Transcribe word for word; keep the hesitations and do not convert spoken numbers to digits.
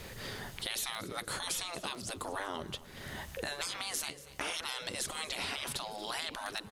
Okay, so the cursing of the ground. And that means that Adam is going to have to labor the